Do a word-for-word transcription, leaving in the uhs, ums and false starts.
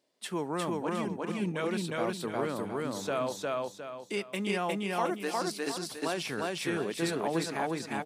to a room. To a what, room. Do you, what do you notice, do you notice about, about the room? room? So, so, so it, and you know, and you know, part of this, part of this is pleasure. pleasure too. It doesn't always always have